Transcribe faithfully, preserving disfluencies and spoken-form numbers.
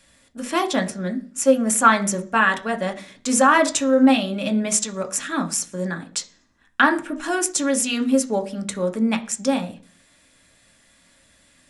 The fair gentleman, seeing the signs of bad weather, desired to remain in Mister Rook's house for the night, and proposed to resume his walking tour the next day.